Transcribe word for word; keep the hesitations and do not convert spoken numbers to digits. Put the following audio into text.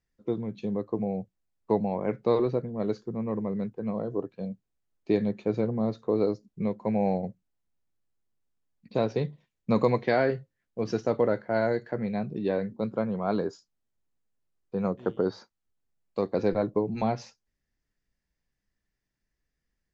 pues muy chimba como, como ver todos los animales que uno normalmente no ve porque tiene que hacer más cosas, no como, o sea, sí, no como que hay, usted está por acá caminando y ya encuentra animales, sino que pues toca hacer algo más.